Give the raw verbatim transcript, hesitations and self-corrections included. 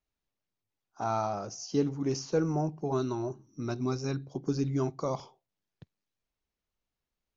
Ah! si elle voulait seulement pour un an, mademoiselle proposez-lui encore.